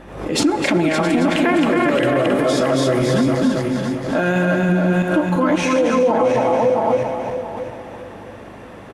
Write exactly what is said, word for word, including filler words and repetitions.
It's not coming out on the camera very well for some reason. Uh, not quite sure why.